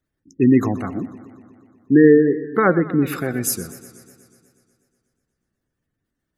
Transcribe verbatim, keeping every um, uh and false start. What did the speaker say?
et mes grands-parents, mais pas avec mes frères et sœurs.